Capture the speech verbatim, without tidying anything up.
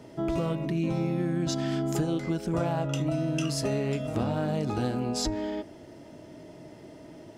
plugged ears filled with rap music, violence,